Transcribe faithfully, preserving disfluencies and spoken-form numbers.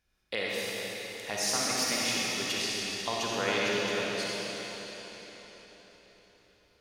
F has some extension which is algebraically closed.